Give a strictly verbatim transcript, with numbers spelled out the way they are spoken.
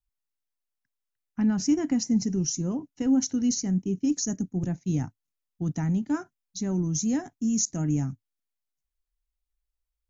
En el si d'aquesta institució féu estudis científics de topografia, botànica, geologia i història.